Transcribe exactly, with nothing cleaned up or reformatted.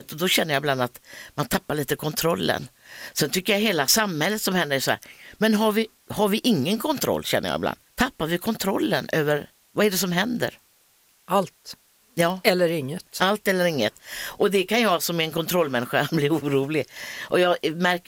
Och då känner jag ibland att man tappar lite kontrollen. Sen tycker jag hela samhället som händer är så här. Men har vi, har vi ingen kontroll, känner jag ibland. Tappar vi kontrollen över vad är det som händer? Allt. Ja. Eller inget. Allt eller inget. Och det kan jag som en kontrollmänniska bli orolig. Och jag märker